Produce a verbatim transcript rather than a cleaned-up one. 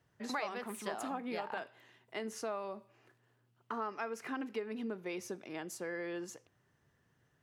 I just right, felt uncomfortable still, talking yeah. about that. And so um, I was kind of giving him evasive answers.